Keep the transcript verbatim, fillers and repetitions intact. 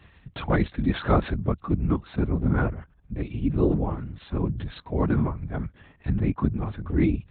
twice to discuss it, but could not settle the matter. The evil one sowed discord among them, and they could not agree.